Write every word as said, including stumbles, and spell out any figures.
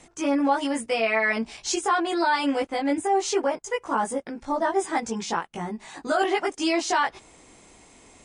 in while he was there, and she saw me lying with him, and so she went to the closet and pulled out his hunting shotgun, loaded it with deer shot,